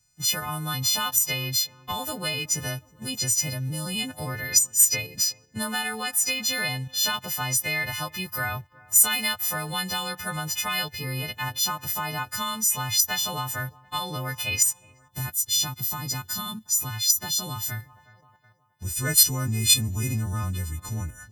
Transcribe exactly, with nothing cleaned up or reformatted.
Push your online shop stage all the way to the "we just hit a million orders" stage. No matter what stage you're in, Shopify's there to help you grow. Sign up for a one dollar per month trial period at shopify.com slash special offer, all lowercase. That's shopify.com slash special offer. With threats to our nation waiting around every corner,